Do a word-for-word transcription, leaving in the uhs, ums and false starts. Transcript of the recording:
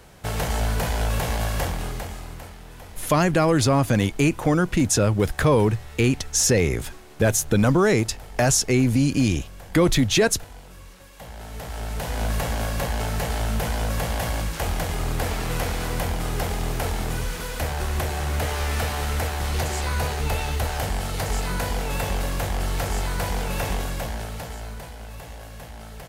five dollars off any eight-corner pizza with code eight save. That's the number eight, S A V E. Go to Jets.